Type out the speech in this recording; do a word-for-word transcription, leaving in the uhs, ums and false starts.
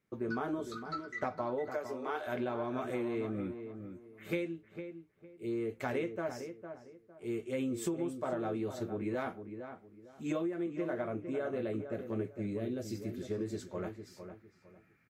de manos, tapabocas, ma, lavama, eh, gel, eh, caretas eh, e insumos para la bioseguridad y obviamente la garantía de la interconectividad en las instituciones escolares.